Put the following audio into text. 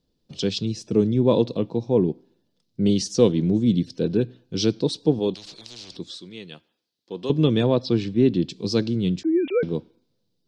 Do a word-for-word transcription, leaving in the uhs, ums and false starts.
Wcześniej stroniła od alkoholu. Miejscowi mówili wtedy, że to z powodów wyrzutów sumienia. Podobno miała coś wiedzieć o zaginięciu Jerzego.